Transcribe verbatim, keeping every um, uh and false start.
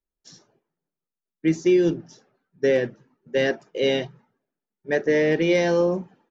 presumed that, that a material